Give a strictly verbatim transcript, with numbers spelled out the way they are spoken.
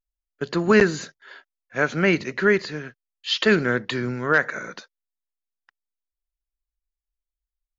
But the Wiz have made a greater Stoner Doom record.